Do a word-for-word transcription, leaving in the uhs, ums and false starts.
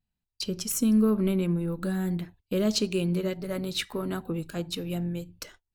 kye kisinga obunene mu Uganda era kigendera ddala ne kikoona ku bikajjo bya Mmetta.